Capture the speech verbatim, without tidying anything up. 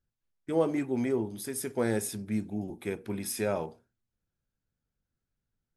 Tem um amigo meu, não sei se você conhece Bigu, que é policial.